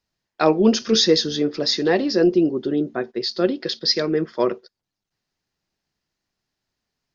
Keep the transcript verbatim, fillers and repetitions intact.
Alguns processos inflacionaris han tingut un impacte històric especialment fort.